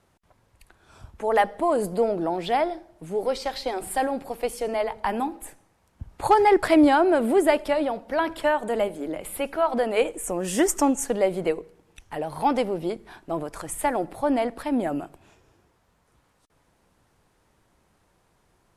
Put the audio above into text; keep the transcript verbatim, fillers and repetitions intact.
Pour la pose d'ongles Angèle, vous recherchez un salon professionnel à Nantes? Pronel Premium vous accueille en plein cœur de la ville. Ses coordonnées sont juste en dessous de la vidéo. Alors rendez-vous vite dans votre salon Pronel Premium.